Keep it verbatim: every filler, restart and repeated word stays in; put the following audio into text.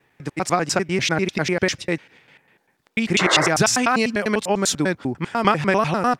dvadsať štyri štyri päť Kričia, zahneme od omedu, máme hlad